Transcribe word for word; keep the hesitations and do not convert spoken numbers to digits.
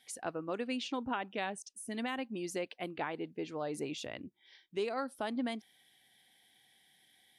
of a motivational podcast, cinematic music, and guided visualization. They are fundamental